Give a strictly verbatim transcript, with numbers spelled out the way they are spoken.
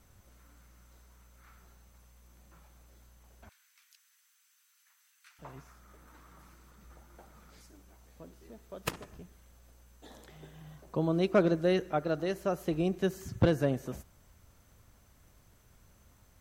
Pode ser, pode ser aqui. Comunico, agradeço as seguintes presenças.